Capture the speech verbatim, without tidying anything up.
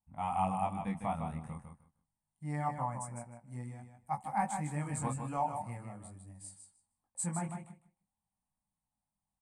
I'm a big fan of Lee Cook. Yeah, I'll buy into that. Yeah, yeah. Actually, there is a lot of heroes in this. To make